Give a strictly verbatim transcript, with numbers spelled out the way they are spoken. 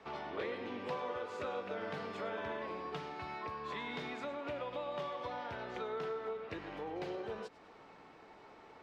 waiting for a southern train. She's a little more wiser, a bit more